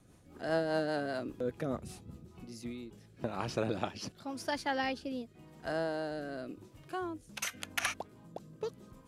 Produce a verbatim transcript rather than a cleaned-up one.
خمسة عشرة عشرة على عشرة خمسطاش على عشرين خمسة